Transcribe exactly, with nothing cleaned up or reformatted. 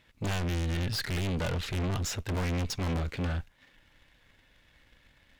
när vi skulle in där och filma, så att det var inget som man bara kunde